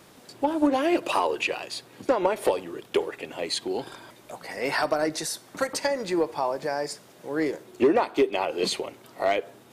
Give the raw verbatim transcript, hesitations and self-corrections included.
Why would I apologize? It's not my fault you were a dork in high school. Okay, how about I just pretend you apologized? We're even. You're not getting out of this one, all right?